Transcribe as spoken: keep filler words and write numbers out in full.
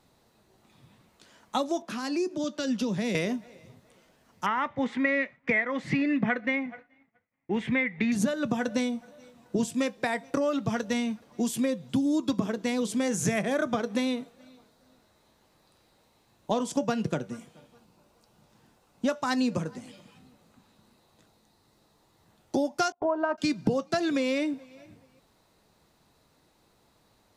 अब वो खाली बोतल जो है, आप उसमें केरोसिन भर दें, उसमें डीजल भर दें, उसमें पेट्रोल भर दें, उसमें दूध भर दें, उसमें जहर भर दें और उसको बंद कर दें, या पानी भर दें। कोका कोला की बोतल में